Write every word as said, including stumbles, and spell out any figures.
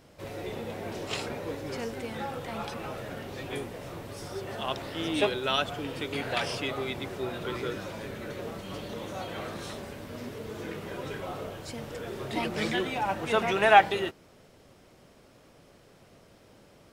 चलते हैं, thank you. आपकी लास्ट उनसे कोई बातचीत हुई थी फोन पे सर? सब जूनियर आर्टिस्ट